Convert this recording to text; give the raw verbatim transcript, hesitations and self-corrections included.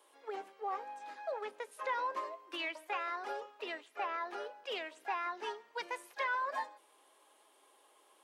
With what? With a stone? Dear Sally, dear Sally, dear Sally, with a stone?